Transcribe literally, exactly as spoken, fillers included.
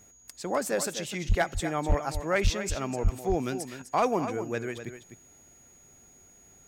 So why is there such a huge gap between our moral aspirations and our moral performance? I wonder whether it's because